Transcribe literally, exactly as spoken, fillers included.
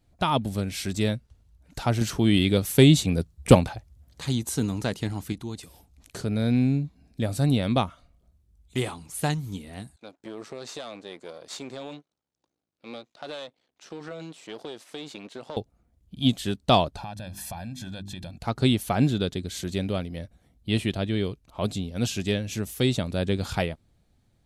大部分时间它是处于一个飞行的状态。它一次能在天上飞多久？可能两三年吧。两三年。那比如说像这个信天翁，那么它在出生学会飞行之后，一直到它在繁殖的这段，它可以繁殖的这个时间段里面，也许它就有好几年的时间是飞翔在这个海洋。